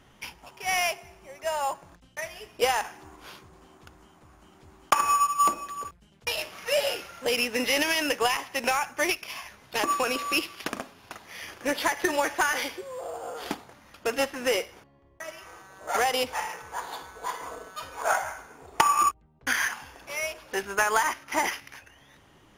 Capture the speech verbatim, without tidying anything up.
Okay, here we go. Ready? Yeah. twenty feet! Ladies and gentlemen, the glass did not break at twenty feet. We're going to try two more times. But this is it. Ready? Ready? Okay. This is our last test.